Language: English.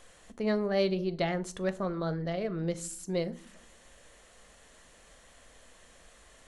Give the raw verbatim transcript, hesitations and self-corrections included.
The young lady he danced with on Monday, a Miss Smith.